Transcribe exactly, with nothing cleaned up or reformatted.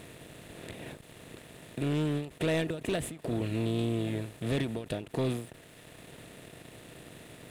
Mm, client wa kila siku ni very important cause